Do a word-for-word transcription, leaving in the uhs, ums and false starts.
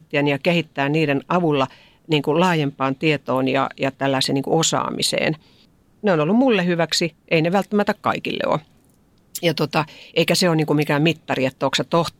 ja kehittää niiden avulla niin kuin laajempaan tietoon ja, ja tällaiseen niin kuin osaamiseen. Ne on ollut mulle hyväksi, ei ne välttämättä kaikille ole. Ja tota, eikä se ole niin kuin mikään mittari, että onko sä